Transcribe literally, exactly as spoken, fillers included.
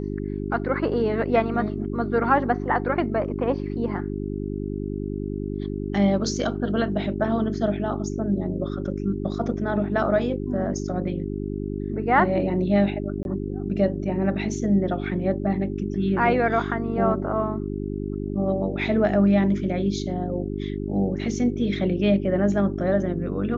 هتروحي ايه غ- يعني ما ت- ما تزورهاش بس، لا تروحي تب- تعيشي فيها. آه بصي، اكتر بلد بحبها ونفسي اروح لها اصلا، يعني بخطط بخطط ان انا اروح لها قريب، آه، مم. السعوديه. آه بجد. يعني هي حلوه أوي بجد، يعني انا بحس ان روحانيات بقى هناك كتير و... ايوه الروحانيات، و... اه. وحلوه قوي يعني في العيشه و... وتحسي انتي خليجيه كده نازله من الطياره زي ما بيقولوا.